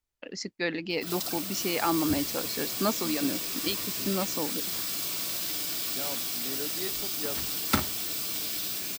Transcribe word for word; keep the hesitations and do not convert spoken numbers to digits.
Işık, gölge, doku bir şeyi anlamaya çalışıyoruz. Nasıl uyanıyorsun? İlk hissin nasıl oluyor? Ya melodiye çok yaz